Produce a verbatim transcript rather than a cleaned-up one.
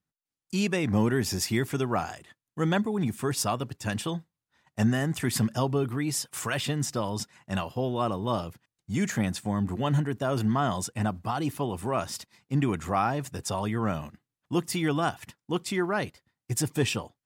eBay Motors is here for the ride. Remember when you first saw the potential? And then through some elbow grease, fresh installs, and a whole lot of love, you transformed one hundred thousand miles and a body full of rust into a drive that's all your own. Look to your left. Look to your right. It's official.